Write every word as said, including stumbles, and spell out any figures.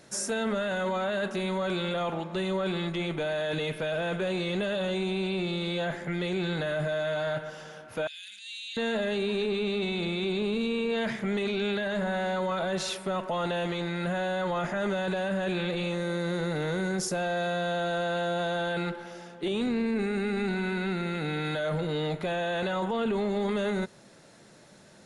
السماوات والأرض والجبال فأبين أن يحملنها فأبين أن يحملنها وأشفقن منها وحملها الإنسان إنه كان ظلوما